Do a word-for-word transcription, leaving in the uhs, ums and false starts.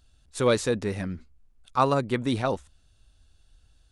So I said to him, Allah give thee health.